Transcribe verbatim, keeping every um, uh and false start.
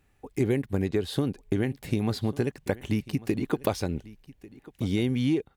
event manager سُند event themes متعلق تخلیقی طریقہٕ پسند، ییٚمۍ یہ